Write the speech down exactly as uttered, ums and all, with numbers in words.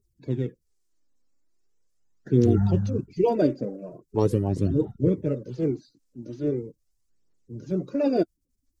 되게 그 음, 겉으로 드러나 있잖아요. 맞아, 맞아. 뭐, 뭐였더라? 무슨 무슨 무슨 클라가